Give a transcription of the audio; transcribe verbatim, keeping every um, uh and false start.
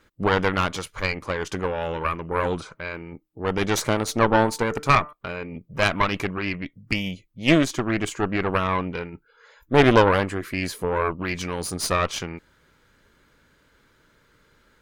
where they're not just paying players to go all around the world, and where they just kind of snowball and stay at the top. And that money could re- be used to redistribute around and maybe lower entry fees for regionals and such. And